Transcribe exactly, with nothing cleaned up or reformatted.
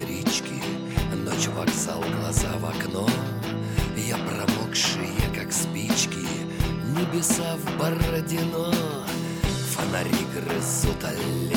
речки, ночь, вокзал, глаза в окно. Я промокшие, как спички, небеса в Бородино. Фонари грызут аллеи.